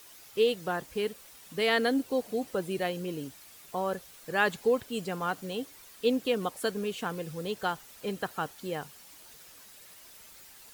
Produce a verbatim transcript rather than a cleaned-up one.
ایک بار پھر دیانند کو خوب پذیرائی ملی اور راجکوٹ کی جماعت نے ان کے مقصد میں شامل ہونے کا انتخاب کیا۔